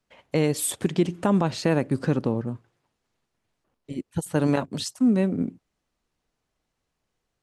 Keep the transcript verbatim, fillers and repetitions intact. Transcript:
E, süpürgelikten başlayarak yukarı doğru bir tasarım yapmıştım ve